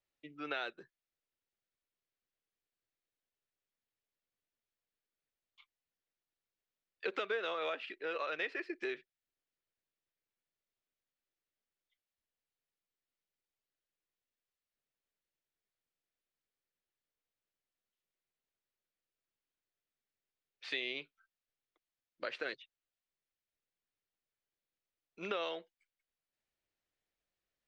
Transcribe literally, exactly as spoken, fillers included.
E do nada. Eu também não, eu acho que. Eu, eu nem sei se teve. Sim, bastante. Não.